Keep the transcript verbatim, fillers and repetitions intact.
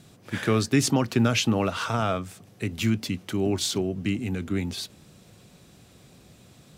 because these multinationals have a duty to also be in agreement.